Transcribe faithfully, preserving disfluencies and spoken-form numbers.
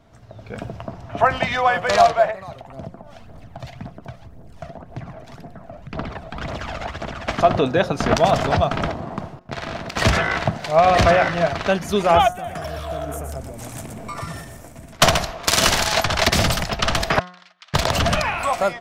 Okay. Friendly U A V overhead. خلطوا لداخل سيبات والله. اه طيحني ثلث زوز على السطح.